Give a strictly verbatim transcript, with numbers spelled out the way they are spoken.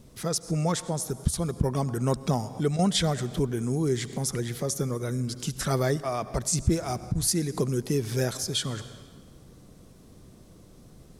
First, pour moi, je pense que ce sont des programmes de notre temps. Le monde change autour de nous et je pense que la GIFA, c'est un organisme qui travaille à participer à pousser les communautés vers ce changement.